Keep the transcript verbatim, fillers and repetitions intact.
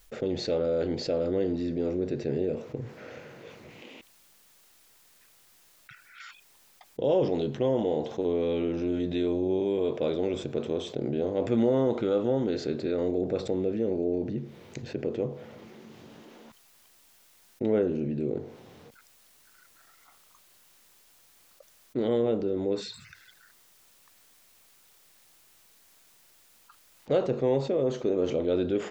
Enfin, il me serre la, il me serre la main, ils me disent bien joué, t'étais meilleur, quoi. Oh, j'en ai plein, moi, entre euh, le jeu vidéo, euh, par exemple, je sais pas toi si t'aimes bien. Un peu moins qu'avant, mais ça a été un gros passe-temps de ma vie, un gros hobby. Je sais pas toi. Ouais, le jeu vidéo, ouais. Non, ouais, de, moi aussi. Ah, t'as commencé, ouais, je connais, bah, je l'ai regardé deux